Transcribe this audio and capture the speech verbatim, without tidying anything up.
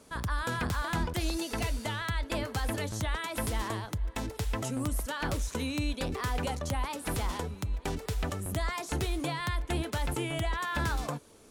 А-а-а, ты никогда не возвращайся. Чувства ушли, не огорчайся. Знаешь, меня ты потерял.